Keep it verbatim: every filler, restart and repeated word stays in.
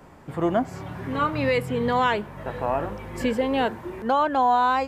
¿Frunas? No, mi vecino hay. ¿Se acabaron? Sí, señor. No, no hay.